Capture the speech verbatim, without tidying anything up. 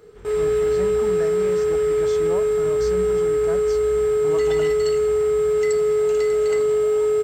El present conveni és d'aplicació en els centres ubicats en la comunitat.